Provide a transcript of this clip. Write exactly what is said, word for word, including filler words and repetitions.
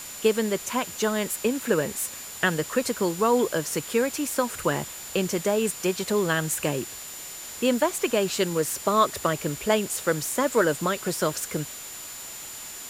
given the tech giant's influence and the critical role of security software in today's digital landscape. The investigation was sparked by complaints from several of Microsoft's competitors